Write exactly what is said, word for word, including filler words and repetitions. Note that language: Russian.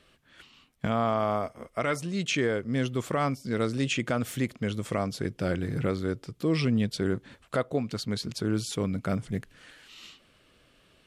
Различия между Францией, различий конфликт между Францией и Италией, разве это тоже не цивили... в каком-то смысле цивилизационный конфликт?